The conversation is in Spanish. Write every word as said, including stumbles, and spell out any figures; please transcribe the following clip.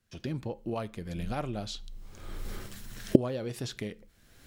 su tiempo, o hay que delegarlas, o hay a veces que